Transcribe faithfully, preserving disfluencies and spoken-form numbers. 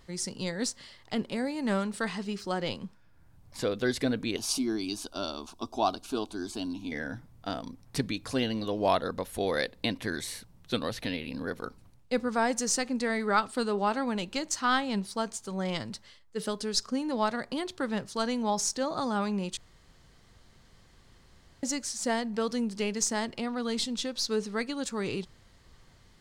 recent years, an area known for heavy flooding. So there's going to be a series of aquatic filters in here um, to be cleaning the water before it enters the North Canadian River. It provides a secondary route for the water when it gets high and floods the land. The filters clean the water and prevent flooding while still allowing nature. Isaacs said building the data set and relationships with regulatory agencies